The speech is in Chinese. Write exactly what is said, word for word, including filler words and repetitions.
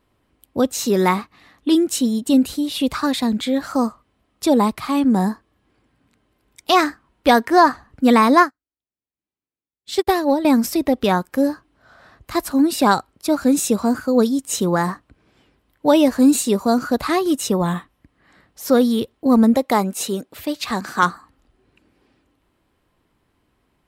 我起来，拎起一件 T 恤套上之后，就来开门。哎呀，表哥，你来了。是大我两岁的表哥，他从小就很喜欢和我一起玩，我也很喜欢和他一起玩，所以我们的感情非常好。